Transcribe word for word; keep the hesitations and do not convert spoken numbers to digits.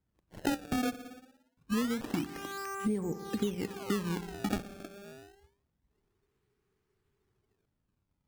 zéro cinq zéro zéro zéro